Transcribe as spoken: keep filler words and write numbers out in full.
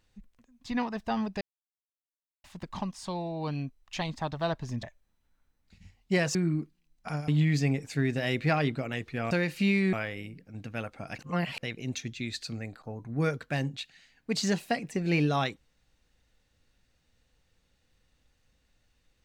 Do you know what they've done with the for the console and changed how developers interact? Yeah, so uh, using it through the A P I, you've got an A P I. So if you a developer, they've introduced something called Workbench, which is effectively like